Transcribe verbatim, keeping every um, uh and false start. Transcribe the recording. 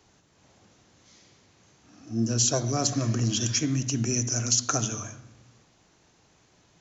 Да согласна, блин, зачем я тебе это рассказываю?